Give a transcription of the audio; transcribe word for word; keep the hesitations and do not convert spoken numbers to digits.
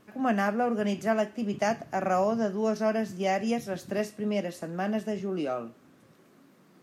És recomanable organitzar l'activitat a raó de dues hores diàries les tres primeres setmanes de juliol.